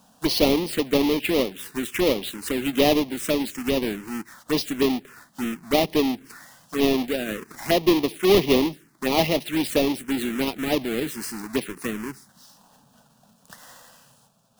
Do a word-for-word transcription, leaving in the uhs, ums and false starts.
the sons had done their chores, his chores. And so he gathered the sons together, and he listed them, he brought them and uh, had them before him. Now, I have three sons. These are not my boys. This is a different family.